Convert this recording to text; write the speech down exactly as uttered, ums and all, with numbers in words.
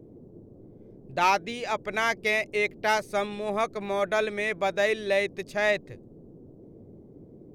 दादी अपनाकेँ एकटा सम्मोहक मॉडलमे बदलि लैत छथि।